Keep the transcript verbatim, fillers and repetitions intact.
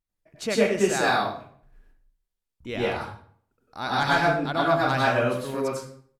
check, check this, this out. out. Yeah. yeah. I, I, I, have, I don't have high hopes for what's